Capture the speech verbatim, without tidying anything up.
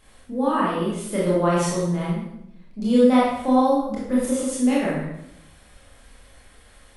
Why, said the wise old man, do you let fall the princess's mirror?